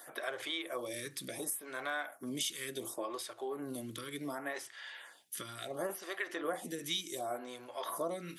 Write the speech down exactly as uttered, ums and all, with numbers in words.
انا في اوقات بحس ان انا مش قادر خالص اكون متواجد مع الناس، فانا بحس فكره الوحده دي يعني مؤخرا